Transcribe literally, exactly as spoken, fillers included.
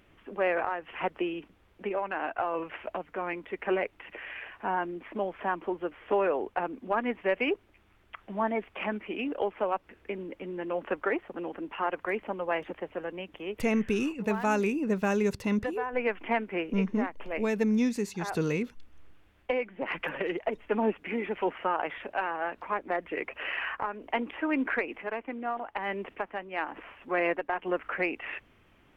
where I've had the the honour of, of going to collect um, small samples of soil. Um, one is Vevi, one is Tempe, also up in, in the north of Greece, or the northern part of Greece, on the way to Thessaloniki. Tempe, the one, valley, the valley of Tempe? The valley of Tempe, mm-hmm. exactly. Where the Muses used uh, to live. Exactly. It's the most beautiful site, uh, quite magic. Um, and two in Crete, Rethymno and Platanias, where the Battle of Crete